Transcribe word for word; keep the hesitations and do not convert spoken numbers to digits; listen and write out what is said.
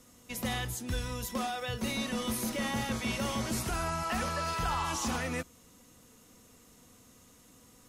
That moves were a little scary. All the stars shining.